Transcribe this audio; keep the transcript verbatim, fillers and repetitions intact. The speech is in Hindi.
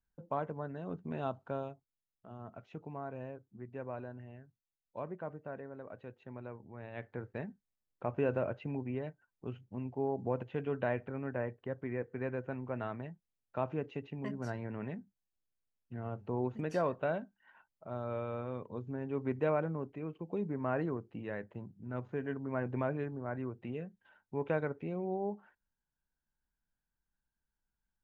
पार्ट वन है, उसमें आपका अ, अक्षय कुमार है, विद्या बालन है, और भी काफी सारे मतलब अच्छे अच्छे मतलब वो हैं, एक्टर्स हैं। काफी ज्यादा अच्छी मूवी है। उस उनको बहुत अच्छे जो डायरेक्टर उन्होंने डायरेक्ट किया, प्रिय प्रियदर्शन उनका नाम है। काफी अच्छी अच्छी मूवी बनाई अच्छा। है उन्होंने। अ, तो उसमें क्या अच्छा। होता है, अ, उसमें जो विद्या बालन होती है उसको कोई बीमारी होती है, आई थिंक नर्व से रिलेटेड बीमारी, दिमाग से रिलेटेड बीमारी होती है। वो क्या करती है, वो